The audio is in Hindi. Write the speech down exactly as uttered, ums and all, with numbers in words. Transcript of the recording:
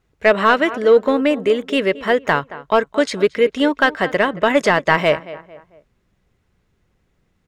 प्रभावित लोगों में दिल की विफलता और कुछ विकृतियों का खतरा बढ़ जाता है।